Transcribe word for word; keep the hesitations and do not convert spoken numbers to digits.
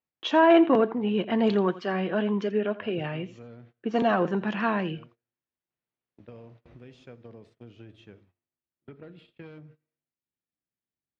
Tra ein bod ni yn aelodau o'r Undeb Ewropeaidd, bydd y nawdd yn parhau. Do wejścia w dorosłe życie. Wybraliście